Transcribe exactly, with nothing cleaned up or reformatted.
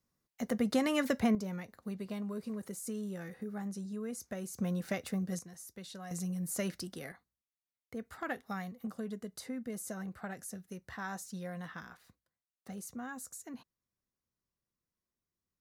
At the beginning of the pandemic, we began working with a C E O who runs a U S-based manufacturing business specializing in safety gear. Their product line included the two best-selling products of their past year and a half, face masks and